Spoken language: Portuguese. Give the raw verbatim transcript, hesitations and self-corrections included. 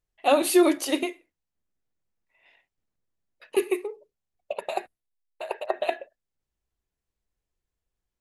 É um chute.